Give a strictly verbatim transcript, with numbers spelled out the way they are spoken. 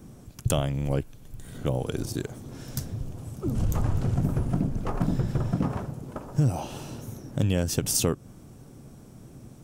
dying like always, yeah. And yes, you have to start